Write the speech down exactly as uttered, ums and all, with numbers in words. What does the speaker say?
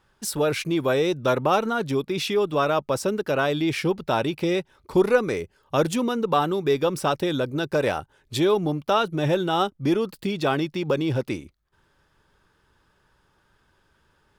વીસ વર્ષની વયે દરબારના જ્યોતિષીઓ દ્વારા પસંદ કરાયેલી શુભ તારીખે ખુર્રમે અર્જુમંદ બાનુ બેગમ સાથે લગ્ન કર્યા, જેઓ મુમતાઝ મહેલના બિરુદથી જાણીતી બની હતી.